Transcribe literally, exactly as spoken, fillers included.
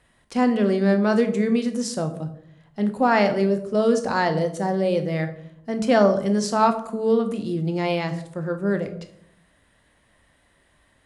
Tenderly my mother drew me to the sofa, and quietly with closed eyelids I lay there, until, in the soft cool of the evening, I asked for her verdict.